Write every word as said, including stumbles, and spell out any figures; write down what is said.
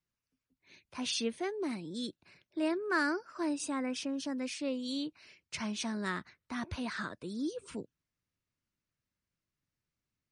他十分满意，连忙换下了身上的睡衣，穿上了搭配好的衣服。